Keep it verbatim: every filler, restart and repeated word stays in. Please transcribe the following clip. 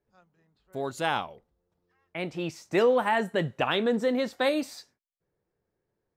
for Zhao. And he still has the diamonds in his face?